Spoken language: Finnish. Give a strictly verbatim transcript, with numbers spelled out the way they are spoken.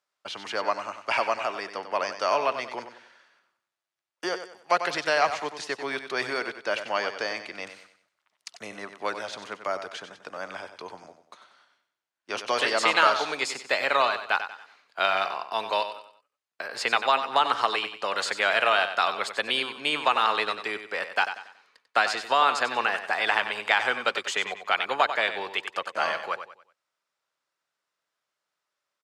semmoisia vanha, vähän vanhan liiton valintoja olla niin kuin, ja vaikka sitä ei absoluuttisesti joku juttu ei hyödyttäisi mua jotenkin, niin, niin, niin voi tehdä semmoisen päätöksen, että no en lähde tuohon mukaan. Jos toisen janan siinä on pääs... kumminkin sitten ero, että ö, onko siinä van, vanha liittoudessakin on eroja, että onko sitten niin, niin vanhan liiton tyyppi, että tai siis vaan semmoinen, että ei lähde mihinkään hömpötyksiin mukaan, niin kuin vaikka joku TikTok tai joku.